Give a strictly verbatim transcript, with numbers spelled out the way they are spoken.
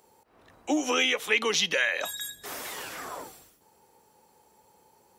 Ouvrir frigogidaire.